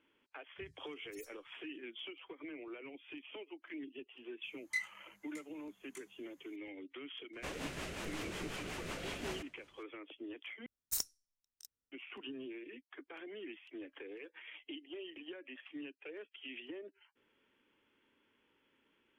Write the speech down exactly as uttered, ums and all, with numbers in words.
à ces projets. Alors c'est, ce soir même, on l'a lancé sans aucune médiatisation. Nous l'avons lancé voici maintenant deux semaines. six mille quatre-vingts signatures. De souligner que parmi les signataires, eh bien, il y a des signataires qui viennent